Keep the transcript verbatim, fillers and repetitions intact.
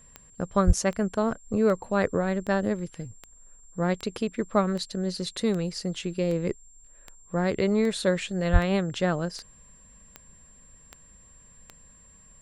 Upon second thought, you are quite right about everything. Right to keep your promise to Missus Toomey since you gave it. Right in your assertion that I am jealous.